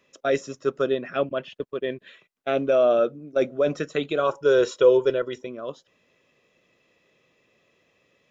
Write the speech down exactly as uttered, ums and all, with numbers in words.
spices to put in, how much to put in, and uh, like when to take it off the stove and everything else.